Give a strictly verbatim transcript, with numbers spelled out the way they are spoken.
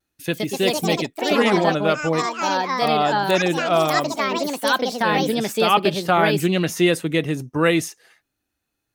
fifty-six, make it three one at that point. Uh, then it, uh, then it um, stoppage time. Junior Macias would get his brace. Junior Macias would get his brace.